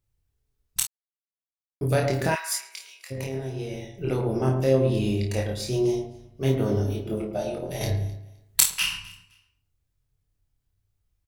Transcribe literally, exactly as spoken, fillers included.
Vatikan City kikene ye lobo ma pe oyie keto cinge me donjo i dul pa U N